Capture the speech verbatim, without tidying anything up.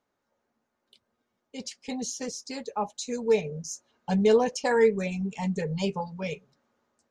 It consisted of two wings, a military wing and a naval wing.